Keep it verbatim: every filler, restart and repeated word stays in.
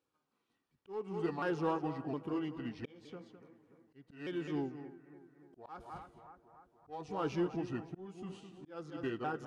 Todos os demais órgãos de controle e inteligência, entre eles o C O A F, possam agir com os recursos e as liberdades